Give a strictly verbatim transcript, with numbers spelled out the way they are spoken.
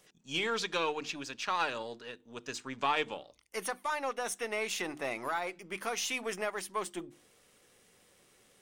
years ago when she was a child it, with this revival. It's a Final Destination thing, right? Because she was never supposed to